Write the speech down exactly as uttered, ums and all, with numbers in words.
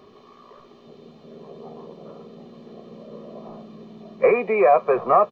A D F is not